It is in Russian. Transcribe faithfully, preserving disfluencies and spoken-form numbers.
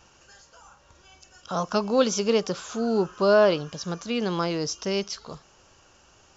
алкоголь и сигареты фу парень посмотри на мою эстетику